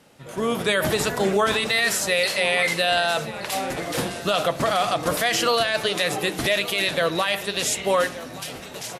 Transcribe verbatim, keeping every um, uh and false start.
Prove their physical worthiness and, and uh, look, a, a professional athlete that's de dedicated their life to this sport